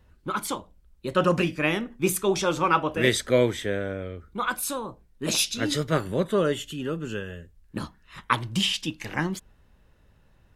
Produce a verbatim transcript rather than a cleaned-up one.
No a co? Je to dobrý krém? Vyzkoušel jsi ho na botech? Vyzkoušel. No a co? Leští? A co pak o to leští dobře? No a když ti krám